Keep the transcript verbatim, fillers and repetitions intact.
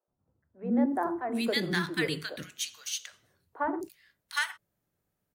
विनता आणि कद्रूची गोष्ट फार फार